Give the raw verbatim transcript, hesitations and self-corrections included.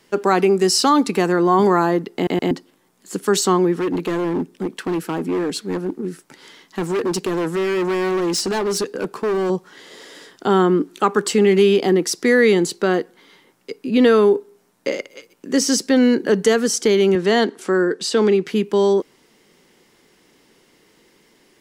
up writing this song together, Long Ride, and it's the first song we've written together in like twenty-five years. We haven't, we've have written together very rarely. So that was a cool um, opportunity and experience. But, you know, this has been a devastating event for so many people.